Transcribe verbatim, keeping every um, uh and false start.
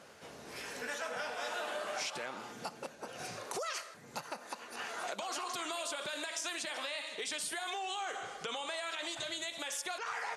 Je t'aime. Quoi? Bonjour tout le monde, je m'appelle Maxime Gervais et je suis amoureux de mon meilleur ami Dominique Mascotte.